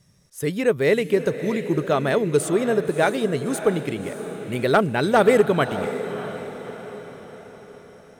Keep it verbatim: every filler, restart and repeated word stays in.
செய்யற வேலைக்கேத்த கூலி குடுக்காம உங்க சுயநலத்துக்காக என்ன யூஸ் பண்ணிக்கிறீங்க, நீங்கெல்லாம் நல்லாவே இருக்க மாட்டீங்க.